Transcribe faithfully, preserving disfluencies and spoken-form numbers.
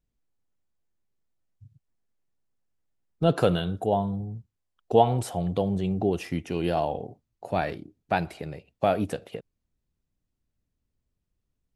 那可能光光从东京过去就要快半天嘞，快要一整天。